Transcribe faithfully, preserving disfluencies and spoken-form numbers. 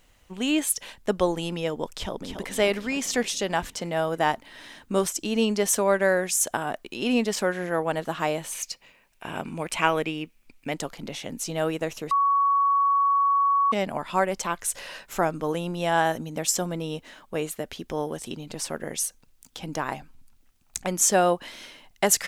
least the bulimia will kill me, because I had researched enough to know that most eating disorders, uh, eating disorders are one of the highest um, mortality mental conditions, you know, either through or heart attacks from bulimia. I mean, there's so many ways that people with eating disorders can die. And so as